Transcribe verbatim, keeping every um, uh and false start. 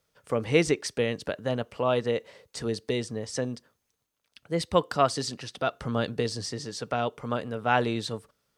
from his experience, but then applied it to his business. And this podcast isn't just about promoting businesses, it's about promoting the values of